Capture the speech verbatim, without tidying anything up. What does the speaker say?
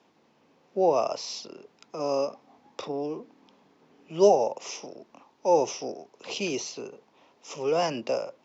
沃斯阿普洛夫 of his friend